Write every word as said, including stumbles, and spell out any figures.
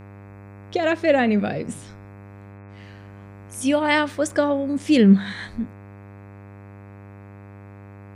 Chiar a Ferrani vibes. Ziua aia a fost ca un film.